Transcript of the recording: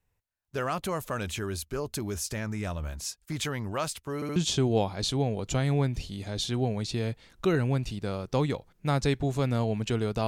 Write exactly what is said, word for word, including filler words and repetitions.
Their outdoor furniture is built to withstand the elements, featuring rust-proof. 支持我还是问我专业问题，还是问我一些个人问题的都有。那这一部分呢，我们就留到